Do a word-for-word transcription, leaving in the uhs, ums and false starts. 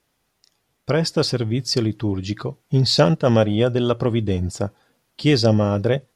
Presta servizio liturgico in Santa Maria della Provvidenza, chiesa madre